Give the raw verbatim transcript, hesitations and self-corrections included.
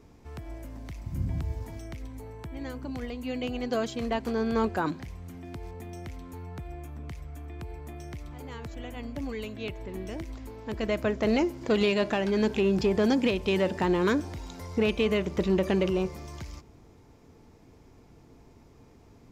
ഇനി നമുക്ക് മുള്ളങ്കി കൊണ്ട് എങ്ങനെ ദോശ ഉണ്ടാക്കുന്നതെന്ന് നോക്കാം. അതിനാവശ്യമുള്ള രണ്ട് മുള്ളങ്കി എടുത്തിട്ടുണ്ട്. നമുക്ക് അതേപോലെ തന്നെ തൊലിയൊക്കെ കളഞ്ഞൊന്ന് ക്ലീൻ ചെയ്തൊന്ന് ഗ്രേറ്റ് ചെയ്തെടുക്കാനാണ്. ഗ്രേറ്റ് ചെയ്തെടുത്തിട്ടുണ്ട്, കണ്ടില്ലേ?